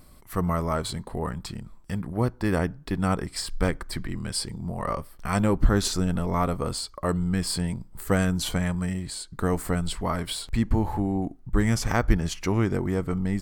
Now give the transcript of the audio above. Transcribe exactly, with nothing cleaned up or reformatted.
from our lives in quarantine? And what did I did not expect to be missing more of? I know personally, and a lot of us are missing friends, families, girlfriends, wives, people who bring us happiness, joy, that we have amazing